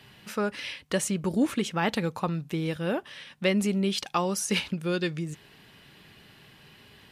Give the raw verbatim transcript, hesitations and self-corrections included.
dass sie beruflich weitergekommen wäre, wenn sie nicht aussehen würde wie sie.